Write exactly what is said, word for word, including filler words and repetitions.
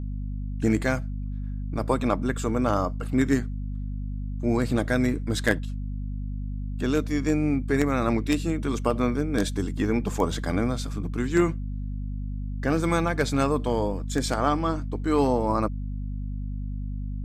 γενικά να πάω και να μπλέξω με ένα παιχνίδι που έχει να κάνει με σκάκι. Και λέω ότι δεν περίμενα να μου τύχει. Τέλος πάντων δεν είναι στη τελική, δεν μου το φόρεσε κανένας αυτό το preview. Κανένας δεν με ανάγκασε να δω το Chessarama, το οποίο ανα...